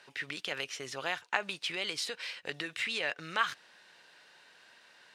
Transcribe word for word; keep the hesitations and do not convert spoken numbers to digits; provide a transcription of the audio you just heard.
public avec ses horaires habituels et ce depuis mars.